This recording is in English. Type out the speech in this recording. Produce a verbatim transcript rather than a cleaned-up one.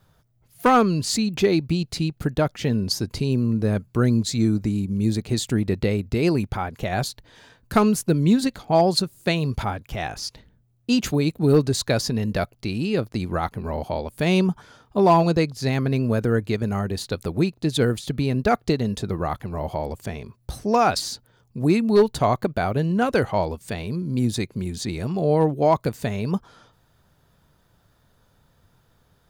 From C J B T Productions, the team that brings you the Music History Today Daily podcast, comes the Music Halls of Fame podcast. Each week, we'll discuss an inductee of the Rock and Roll Hall of Fame, along with examining whether a given artist of the week deserves to be inducted into the Rock and Roll Hall of Fame. Plus, we will talk about another Hall of Fame, Music Museum, or Walk of Fame,